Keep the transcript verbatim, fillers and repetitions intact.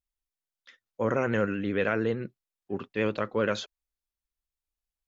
Horra neoliberalen urteotako erasoa.